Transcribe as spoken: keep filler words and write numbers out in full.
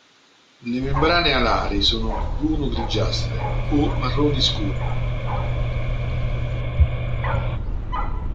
Le membrane alari sono bruno-grigiastre o marroni scuro.